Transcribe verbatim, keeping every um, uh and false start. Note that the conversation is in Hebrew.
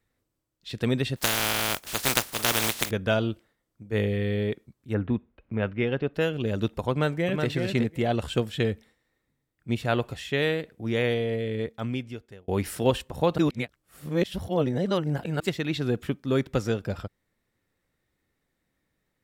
שתמיד יש את ה... שעושים את ההפרדה בין מי שגדל בילדות מאתגרת יותר, לילדות פחות מאתגרת, יש איזושהי נטייה לחשוב שמי שהיה לו קשה, הוא יהיה עמיד יותר, או יפרוש פחות, ויש חול, אינציה שלי שזה פשוט לא יתפזר ככה.